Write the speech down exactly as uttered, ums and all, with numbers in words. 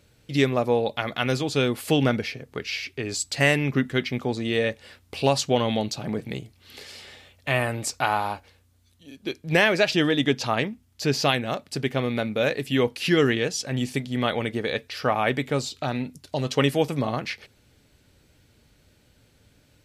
medium level, um, and there's also full membership, which is ten group coaching calls a year plus one-on-one time with me. And uh, now is actually a really good time to sign up to become a member if you're curious and you think you might want to give it a try, because um, on the twenty-fourth of March,